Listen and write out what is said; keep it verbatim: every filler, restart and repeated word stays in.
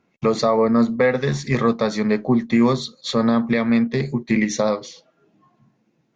Los abonos verdes y rotación de cultivos son ampliamente utilizados.